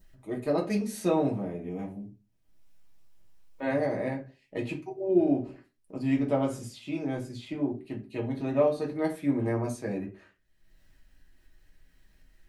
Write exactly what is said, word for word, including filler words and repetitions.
aquela tensão, velho. É, é, é tipo, outro dia que eu tava assistindo, eu assisti o que, que é muito legal, só que não é filme, né? É uma série.